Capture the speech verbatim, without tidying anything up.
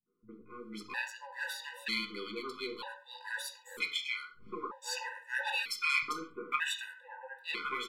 Fixture. Sword. Sword. Expand. Understood.